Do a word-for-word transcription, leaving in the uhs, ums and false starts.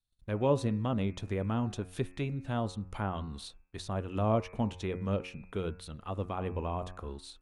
There was in money to the amount of fifteen thousand pounds, beside a large quantity of merchant goods and other valuable articles.